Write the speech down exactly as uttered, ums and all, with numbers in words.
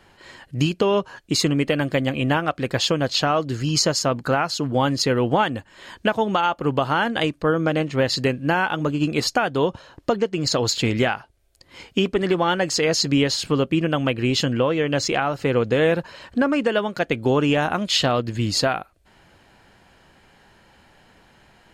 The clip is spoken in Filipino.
Dito, isinumite ng kanyang ina ang aplikasyon na Child Visa Subclass one oh one na kung maaprubahan ay permanent resident na ang magiging estado pagdating sa Australia. Ipiniliwanag sa S B S Filipino ng migration lawyer na si Alfe Roder na may dalawang kategorya ang child visa.